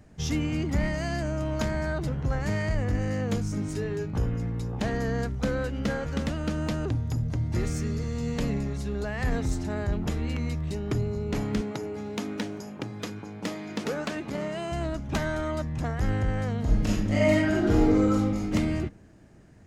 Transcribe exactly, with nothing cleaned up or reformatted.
She held out her glass and said, have another. This is the last time we can meet. Well, they had a pile of pine and